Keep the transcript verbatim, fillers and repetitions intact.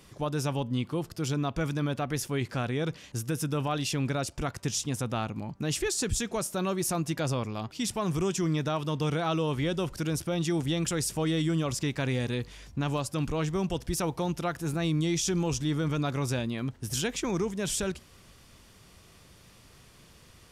Kładę zawodników, którzy na pewnym etapie swoich karier zdecydowali się grać praktycznie za darmo. Najświeższy przykład stanowi Santi Cazorla. Hiszpan wrócił niedawno do Realu Oviedo, w którym spędził większość swojej juniorskiej kariery. Na własną prośbę podpisał kontrakt z najmniejszym możliwym wynagrodzeniem. Zrzekł się również wszelkich